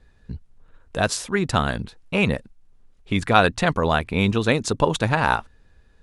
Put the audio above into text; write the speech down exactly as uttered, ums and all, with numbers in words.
That's three times, ain't it? He's got a temper like angels ain't supposed to have.